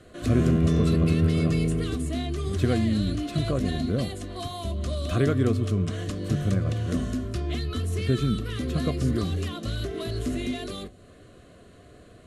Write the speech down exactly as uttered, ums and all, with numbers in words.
자리 좀 바꿔서 가도 될까요? 제가 이 창가가 있는데요, 다리가 길어서 좀 불편해가지고요. 대신 창가 풍경